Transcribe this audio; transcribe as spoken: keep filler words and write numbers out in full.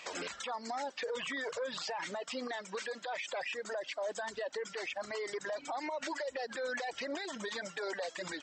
Cəmaət özü öz zəhməti ilə budun daş daşıyıblar, çaydan gətirib döşəmə eləyiblər. Amma bu qədər dövlətimiz bizim dövlətimiz.